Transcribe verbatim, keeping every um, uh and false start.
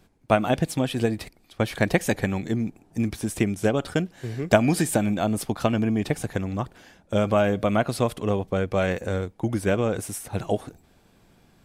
beim iPad zum Beispiel ist ja die, zum Beispiel keine Texterkennung im, in dem System selber drin. Mhm. Da muss ich es dann in ein anderes Programm, damit mir die Texterkennung macht. Äh, bei, bei Microsoft oder bei, bei äh, Google selber ist es halt auch